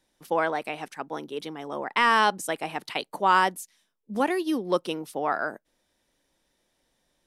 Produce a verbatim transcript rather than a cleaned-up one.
before, like I have trouble engaging my lower abs, like I have tight quads. What are you looking for